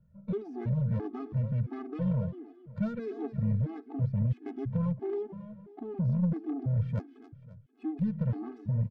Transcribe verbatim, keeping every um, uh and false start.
care o privea cum se mișcă de pe acolo, cu un zâmbet în așa. Ghetra